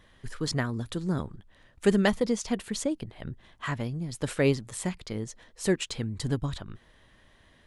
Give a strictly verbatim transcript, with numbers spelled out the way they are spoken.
Ruth was now left alone, for the Methodist had forsaken him, having, as the phrase of the sect is, searched him to the bottom.